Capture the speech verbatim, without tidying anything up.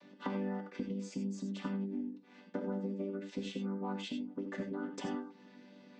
Higher up could be seen some Chinamen, but whether they were fishing or washing, we could not tell.